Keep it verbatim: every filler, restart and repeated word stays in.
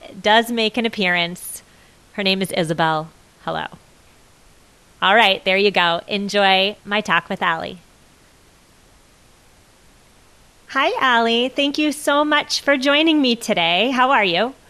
does make an appearance. Her name is Isabel. Hello. All right, there you go. Enjoy my talk with Allie. Hi, Allie. Thank you so much for joining me today. How are you?